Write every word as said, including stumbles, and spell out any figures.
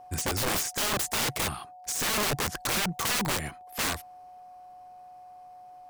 This is with stamps dot com. Save it with code program for